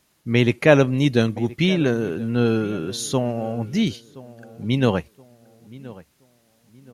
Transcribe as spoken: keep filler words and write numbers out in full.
Mais les calomnies d'un goupil ne sont, dis, minorées.